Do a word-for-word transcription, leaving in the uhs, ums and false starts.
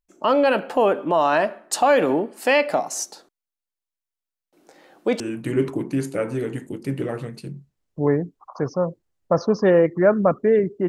I'm going to put my total fare cost. Which... De l'autre côté, c'est-à-dire du côté de l'Argentine. Oui, c'est ça. Parce que c'est Kylian Mbappé qui